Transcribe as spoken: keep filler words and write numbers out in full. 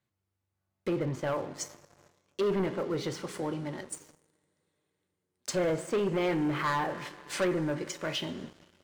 be themselves, even if it was just for forty minutes. To see them have freedom of expression